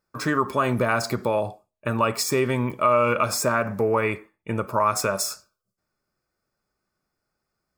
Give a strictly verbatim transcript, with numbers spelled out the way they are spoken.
retriever playing basketball and like saving a, a sad boy in the process.